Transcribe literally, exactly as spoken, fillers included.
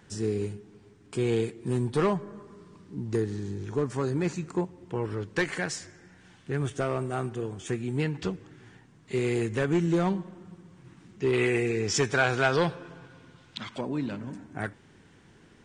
Desde que entró del Golfo de México por Texas, le hemos estado dando seguimiento. Eh, David León eh, se trasladó a Coahuila, ¿no? A